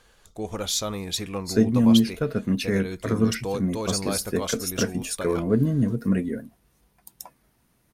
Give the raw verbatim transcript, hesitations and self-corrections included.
kohdassa, niin silloin luultavasti edellytyy myös to- toisenlaista kasvillisuutta. Ja